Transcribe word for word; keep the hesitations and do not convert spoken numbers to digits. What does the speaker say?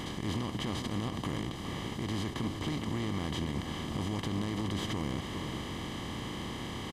is not just an upgrade, it is a complete reimagining of what a naval destroyer